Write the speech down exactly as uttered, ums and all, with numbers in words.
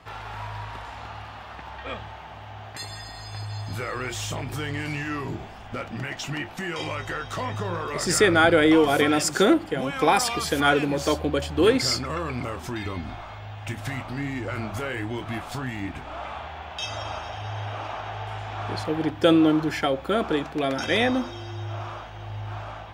There is something in you that makes me feel like a conqueror. Esse cenário aí, o Arena Scan, que é um clássico cenário do Mortal Kombat dois. Defeat me and they will be freed. O pessoal gritando o nome do Shao Kahn para ele pular na arena.